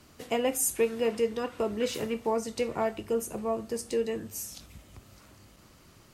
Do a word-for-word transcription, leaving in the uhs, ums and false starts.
Alex Springer did not publish any positive articles about the students.